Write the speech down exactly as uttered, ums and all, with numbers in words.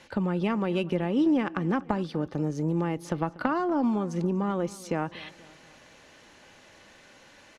Моя, моя героиня, она поет, она занимается вокалом, занималась